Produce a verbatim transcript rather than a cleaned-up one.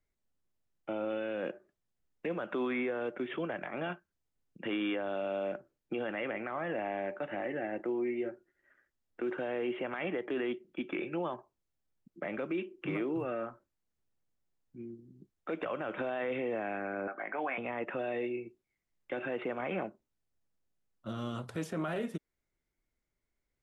Ờ, Nếu mà tôi ờ, tôi xuống Đà Nẵng á thì ờ, như hồi nãy bạn nói là có thể là tôi tôi thuê xe máy để tôi đi di chuyển đúng không? Bạn có biết kiểu ờ, ừm, có chỗ nào thuê hay là bạn có quen ai thuê cho thuê xe máy không? Ờ, Thuê xe máy